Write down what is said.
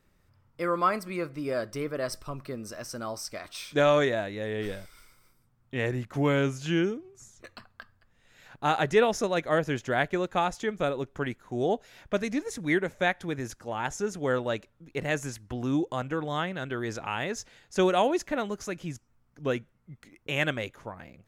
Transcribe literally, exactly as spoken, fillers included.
It reminds me of the uh, David S. Pumpkins S N L sketch. Oh, yeah, yeah, yeah, yeah. Any questions? uh, I did also like Arthur's Dracula costume. Thought it looked pretty cool. But they do this weird effect with his glasses where, like, it has this blue underline under his eyes. So it always kind of looks like he's, like, anime crying.